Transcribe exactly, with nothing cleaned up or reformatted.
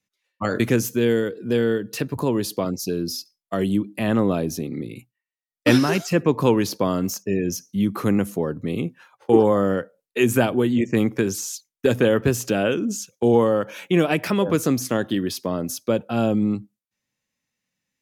Art. Because their their typical responses are, you analyzing me? And my typical response is, you couldn't afford me. Or is that what you think this the therapist does? Or, you know, I come up with some snarky response, but um,